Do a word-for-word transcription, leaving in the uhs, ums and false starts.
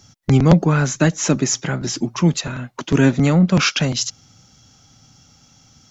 Nie mogła zdać sobie sprawy z uczucia, które w nią to szczęście